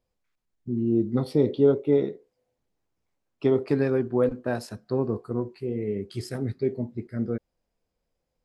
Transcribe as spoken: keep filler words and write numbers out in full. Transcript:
Y no sé, quiero que, quiero que le doy vueltas a todo. Creo que quizás me estoy complicando